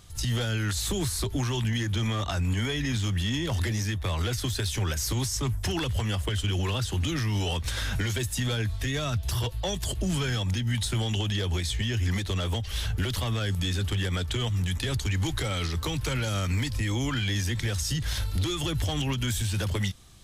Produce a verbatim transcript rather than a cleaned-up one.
Festival Sauce aujourd'hui et demain à Nueil-les-Aubiers, organisé par l'association La Sauce. Pour la première fois, elle se déroulera sur deux jours. Le festival Théâtre Entre Ouvert débute ce vendredi à Bressuire. Il met en avant le travail des ateliers amateurs du théâtre du Bocage. Quant à la météo, les éclaircies devraient prendre le dessus cet après-midi.